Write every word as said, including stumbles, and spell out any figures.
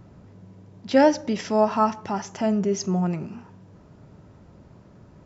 just before half past ten this morning.